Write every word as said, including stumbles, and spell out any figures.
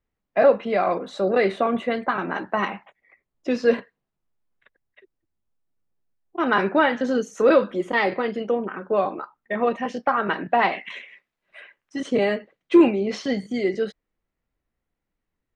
L P L 首位双圈大满贯，就是大满贯，就是所有比赛冠军都拿过了嘛。然后他是大满贯，之前著名事迹就是